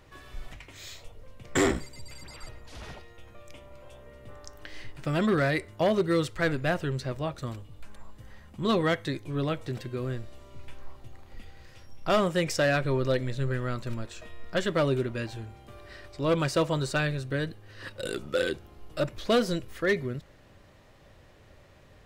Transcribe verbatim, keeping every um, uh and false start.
If I remember right, all the girls' private bathrooms have locks on them. I'm a little reluctant to go in. I don't think Sayaka would like me snooping around too much. I should probably go to bed soon. So I lowered myself onto Sayaka's bed. Uh, but a pleasant fragrance